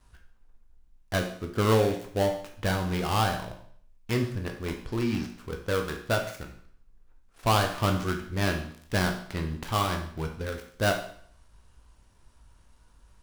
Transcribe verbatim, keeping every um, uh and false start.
As the girls walked down the aisle, infinitely pleased with their reception, five hundred men stamped in time with their steps.